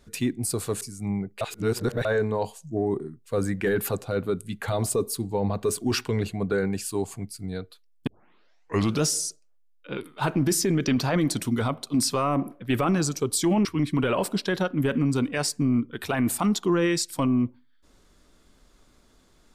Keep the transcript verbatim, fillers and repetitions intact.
Täten zur Verfügung, diesen noch, wo quasi Geld verteilt wird. Wie kam es dazu? Warum hat das ursprüngliche Modell nicht so funktioniert? Also das äh, hat ein bisschen mit dem Timing zu tun gehabt. Und zwar, wir waren in der Situation, ursprünglich Modell aufgestellt hatten. Wir hatten unseren ersten äh, kleinen Fund geraced von